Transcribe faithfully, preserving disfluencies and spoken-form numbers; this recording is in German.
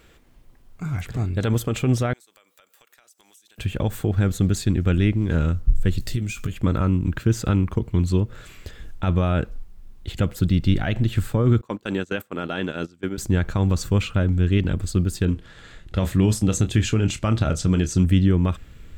Ah, spannend. Ja, da muss man schon sagen, so beim, beim Podcast, man muss sich natürlich auch vorher so ein bisschen überlegen, äh, welche Themen spricht man an, ein Quiz angucken und so. Aber ich glaube, so die, die eigentliche Folge kommt dann ja sehr von alleine. Also wir müssen ja kaum was vorschreiben, wir reden einfach so ein bisschen drauf los und das ist natürlich schon entspannter, als wenn man jetzt so ein Video macht,